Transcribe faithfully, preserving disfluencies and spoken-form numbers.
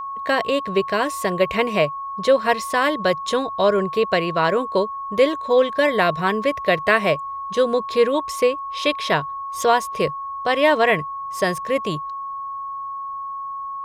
का एक विकास संगठन है जो हर साल बच्चों और उनके परिवारों को दिल खोलकर लाभान्वित करता है, जो मुख्य रूप से शिक्षा, स्वास्थ्य, पर्यावरण, संस्कृति